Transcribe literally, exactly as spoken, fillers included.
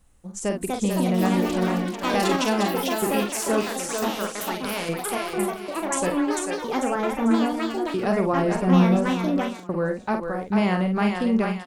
said the king in an undertone, that a judge would eat soaked supper every day. The otherwise than the otherwise than the upward upright man in my kingdom.